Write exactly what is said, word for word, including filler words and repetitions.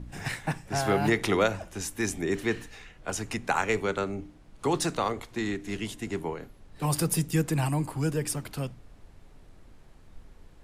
Das war mir klar, dass das nicht wird. Also Gitarre war dann Gott sei Dank die, die richtige Wahl. Du hast ja zitiert den Hanon Kur, der gesagt hat,